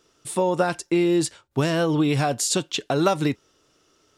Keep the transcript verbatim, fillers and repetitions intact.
For that is, well, we had such a lovely